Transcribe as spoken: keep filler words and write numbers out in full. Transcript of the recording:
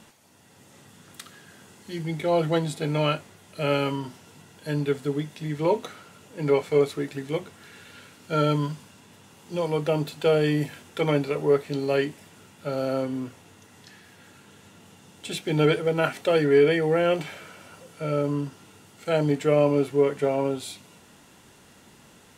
Evening guys, Wednesday night, um, end of the weekly vlog, end of our first weekly vlog. Um, not a lot done today. Donna ended up working late. Um, just been a bit of a naff day really all round. Um, family dramas, work dramas,